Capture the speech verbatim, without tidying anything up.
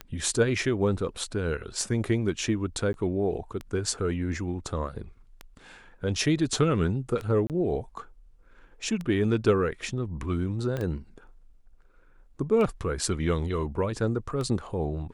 Eustacia went upstairs, thinking that she would take a walk at this her usual time, and she determined that her walk should be in the direction of Bloom's End, the birthplace of young Yeobright and the present home